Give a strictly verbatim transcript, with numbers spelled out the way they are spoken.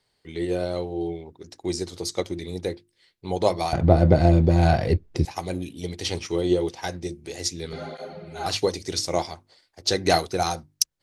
كلية وكويزات وتاسكات ودنيتك. الموضوع بقى بقى بقى, بقى تتحمل ليميتيشن شوية وتحدد، بحيث ان ما معاش وقت كتير الصراحة هتشجع وتلعب.